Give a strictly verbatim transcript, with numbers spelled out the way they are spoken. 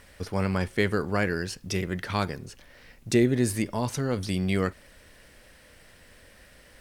with one of my favorite writers, David Coggins. David is the author of the New York